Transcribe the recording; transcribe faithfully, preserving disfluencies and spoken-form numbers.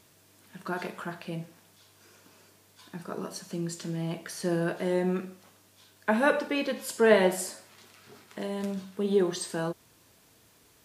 I've got to get cracking. I've got lots of things to make. So um, I hope the beaded sprays um, were useful.